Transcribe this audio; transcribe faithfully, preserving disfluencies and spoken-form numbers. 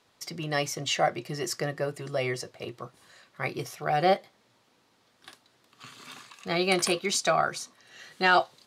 to be nice and sharp because it's going to go through layers of paper. All right, you thread it. Now you're going to take your stars. Now,